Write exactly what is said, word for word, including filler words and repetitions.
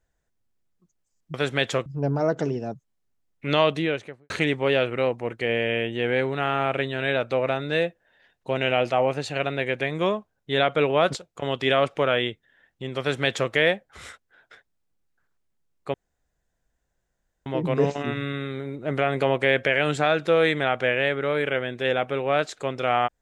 Entonces me chocó. de mala calidad. No, tío, es que fui gilipollas, bro, porque llevé una riñonera todo grande con el altavoz ese grande que tengo y el Apple Watch como tirados por ahí. Y entonces me choqué como con Imbécil. un... En plan, como que pegué un salto y me la pegué, bro, y reventé el Apple Watch contra